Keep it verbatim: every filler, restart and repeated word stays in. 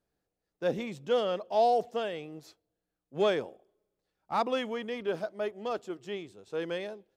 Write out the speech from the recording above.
that He's done all things well. I believe we need to make much of Jesus. Amen?